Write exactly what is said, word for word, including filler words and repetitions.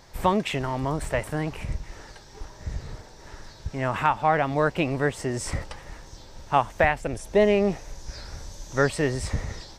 function almost, I think. You know, how hard I'm working versus how fast I'm spinning versus